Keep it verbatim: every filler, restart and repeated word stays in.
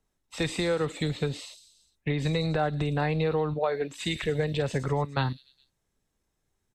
Sisir refuses, reasoning that the nine-year-old boy will seek revenge as a grown man.